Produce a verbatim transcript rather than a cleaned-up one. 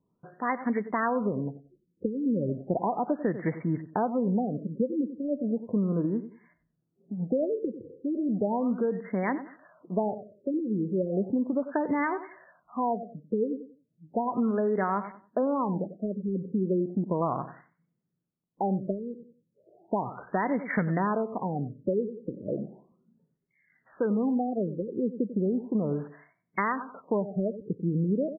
five hundred thousand downloads that our episodes receive every month, given the size of this community, there's a pretty darn good chance that some of you who are listening to this right now have both gotten laid off and have had to lay people off. And that sucks. That is traumatic on both sides. So no matter what your situation is, ask for help if you need it.